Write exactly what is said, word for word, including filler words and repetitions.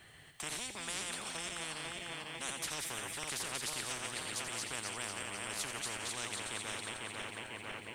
Did he make home not tougher? Because obviously home he's been around. My sooner broke his leg and he came back.